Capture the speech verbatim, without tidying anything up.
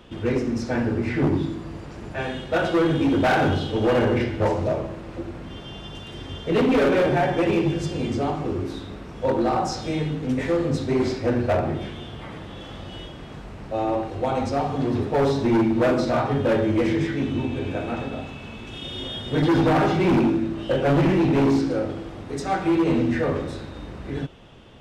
raise these kinds of issues, and that's going to be the balance of what I wish to talk about. In India, we have had very interesting examples of large-scale insurance-based health coverage. Uh, one example was, of course, the one started by the Yashasvi group in Karnataka, which is largely a community-based, uh, it's not really an insurance.